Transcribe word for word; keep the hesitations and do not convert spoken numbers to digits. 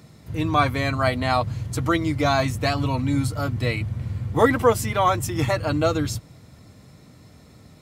in my van right now to bring you guys that little news update. We're going to proceed on to yet another